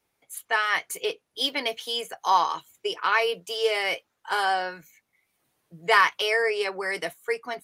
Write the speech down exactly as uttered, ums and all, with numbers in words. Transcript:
that it, even if he's off, the idea of that area where the frequency